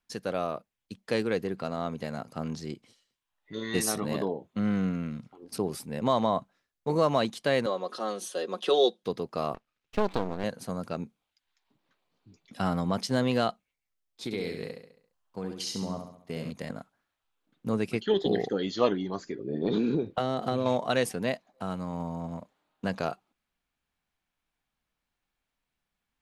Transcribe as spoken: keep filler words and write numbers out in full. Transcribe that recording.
せたらいっかいぐらい出るかなみたいな感じへでえ、なするほね。ど。うん、なるほど。そうですね。まあまあ、僕はまあ行きたいのはまあ関西、まあ京都とか、京都もね、そのなんか、あの街並みが綺麗で、こう歴史もあってみたいなので結京都の人構、は意地悪言いますけどね。あ、あの、あれですよね。あのーなんか、